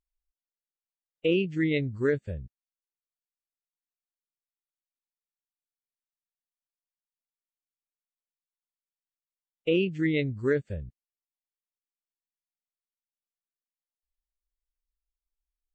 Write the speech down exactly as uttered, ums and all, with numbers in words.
Adrian Griffin. Adrian Griffin.